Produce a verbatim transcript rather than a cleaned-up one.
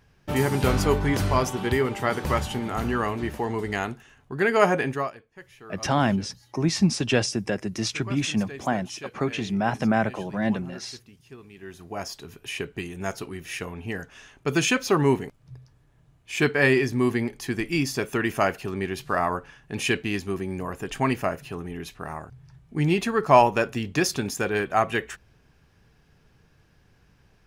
If you haven't done so, please pause the video and try the question on your own before moving on. We're going to go ahead and draw a picture. At times, Gleason suggested that the distribution of plants approaches mathematical randomness. fifty kilometers west of ship B, and that's what we've shown here. But the ships are moving. Ship A is moving to the east at thirty-five kilometers per hour, and ship B is moving north at twenty-five kilometers per hour. We need to recall that the distance that an object